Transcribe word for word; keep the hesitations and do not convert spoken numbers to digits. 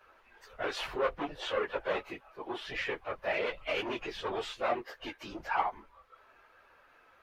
Als Vorbild soll dabei die russische Partei Einiges Russland gedient haben.